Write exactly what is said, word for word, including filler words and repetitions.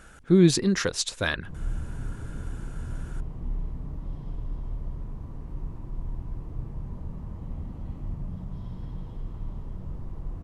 Whose interest, then?